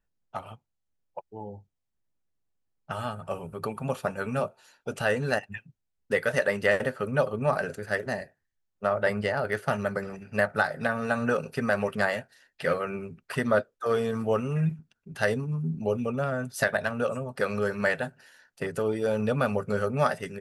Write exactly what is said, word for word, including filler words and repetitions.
Ờ. Ồ. À, ừ, tôi cũng có một phần hướng nội. Tôi thấy là để có thể đánh giá được hướng nội hướng ngoại là tôi thấy là nó đánh giá ở cái phần mà mình nạp lại năng năng lượng khi mà một ngày á, kiểu khi mà tôi muốn thấy muốn muốn ờ, sạc lại năng lượng đúng không? Kiểu người mệt á thì tôi ờ, nếu mà một người hướng ngoại thì